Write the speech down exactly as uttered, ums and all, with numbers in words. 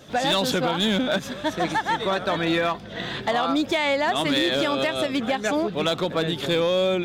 Sinon, je serais pas venu. C'est, c'est quoi ton meilleur? Alors, ah. Michaela, non, c'est lui euh, qui enterre sa vie de garçon. Pour la compagnie créole.